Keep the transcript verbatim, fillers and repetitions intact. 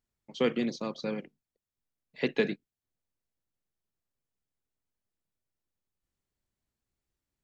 موضوع الجيني صعب بسبب الحتة دي.